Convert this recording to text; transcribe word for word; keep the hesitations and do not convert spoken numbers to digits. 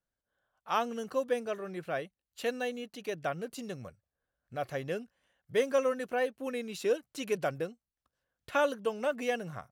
आं नोंखौ बेंगाल'रनिफ्राय चेन्नाईनि टिकेट दाननो थिनदोंमोन, नाथाय नों बेंगाल'रनिफ्राय पुणेनिसो टिकेट दानदों। थाल दं ना गैया नोंहा?